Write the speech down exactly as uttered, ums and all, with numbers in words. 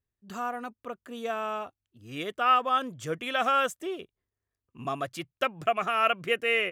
धारणप्रक्रिया एतावान् जटिलः अस्ति, मम चित्तभ्रमः आरभ्यते।